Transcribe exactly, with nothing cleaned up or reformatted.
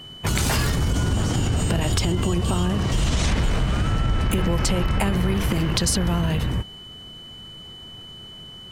But at ten point five, it will take everything to survive.